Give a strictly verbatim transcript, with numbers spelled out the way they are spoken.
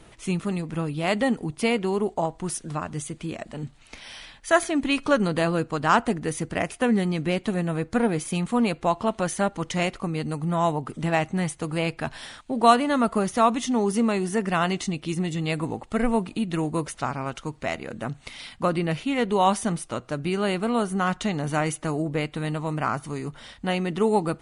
simfoniju broj jedan u C-duru opus dvadeset jedan. Sasvim prikladno deluje podatak da se predstavljanje Beethovenove prve simfonije poklapa sa početkom jednog novog devetnaestog veka, u godinama koje se obično uzimaju za graničnik između njegovog prvog i drugog stvaralačkog perioda. Godina hiljadu osamstota bila je vrlo značajna zaista u Beethovenovom razvoju. Naime, drugog